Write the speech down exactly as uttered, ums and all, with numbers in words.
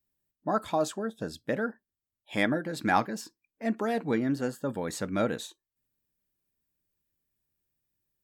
Mark Hosworth as Bitter, Hammond as Malgus, and Brad Williams as the voice of Modus.